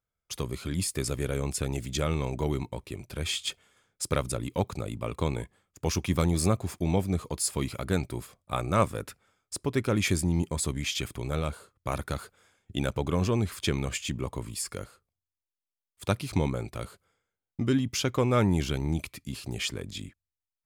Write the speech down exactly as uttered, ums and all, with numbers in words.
Pocztowych listy zawierające niewidzialną gołym okiem treść, sprawdzali okna i balkony w poszukiwaniu znaków umownych od swoich agentów, a nawet spotykali się z nimi osobiście w tunelach, parkach i na pogrążonych w ciemności blokowiskach. W takich momentach byli przekonani, że nikt ich nie śledzi.